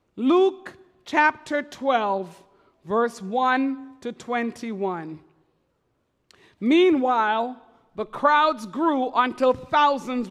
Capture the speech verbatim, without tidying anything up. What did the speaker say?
Luke chapter twelve, verse one to twenty-one. Meanwhile, the crowds grew until thousands